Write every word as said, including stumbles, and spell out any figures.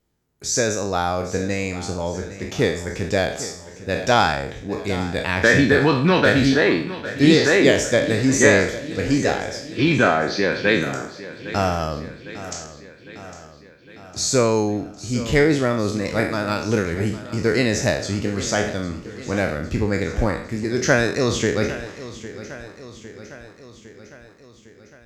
says aloud the names of all the, the kids, the cadets that died in the action. That, that, well, no, that, that he saved. He yes, saved. Yes, that, that he saved, yes. But he dies. He dies, yes, they die. Um, so he carries around those names, like not, not literally, but he, they're in his head, so he can recite them whenever, and people make it a point, because they're trying to illustrate, like,